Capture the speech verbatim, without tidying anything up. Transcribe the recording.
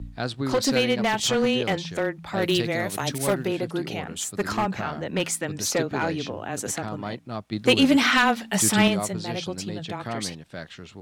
As we cultivated naturally and third-party verified for beta-glucans, the compound that makes them so valuable as a supplement. They even have a science and medical team of doctors